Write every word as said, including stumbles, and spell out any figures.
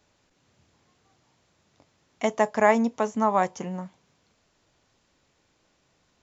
это крайне познавательно